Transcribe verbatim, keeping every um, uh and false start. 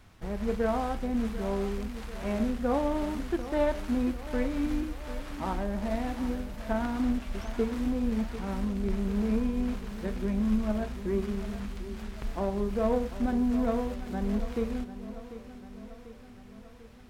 Have you brought any gold, any gold to set me free? Or have you come to see me come beneath the green willow tree? Old Ropeman, Ropeman, see